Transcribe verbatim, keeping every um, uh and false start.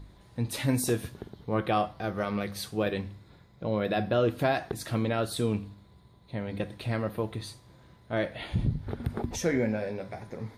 intensive workout ever. I'm like sweating. Don't worry, that belly fat is coming out soon. Can't even get the camera focused. Alright, I'll show you in the, in the bathroom.